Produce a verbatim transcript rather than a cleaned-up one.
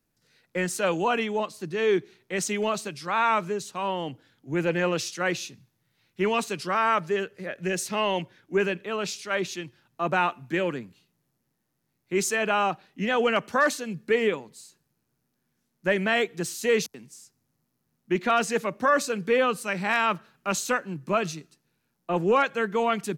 And so what he wants to do is he wants to drive this home with an illustration. He wants to drive this home with an illustration about building. He said, uh, you know, when a person builds, they make decisions. Because if a person builds, they have a certain budget of what they're going to